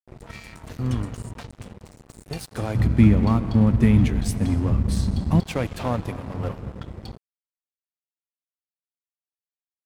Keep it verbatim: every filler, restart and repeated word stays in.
Hmm. This guy could be a lot more dangerous than he looks. I'll try taunting him a little.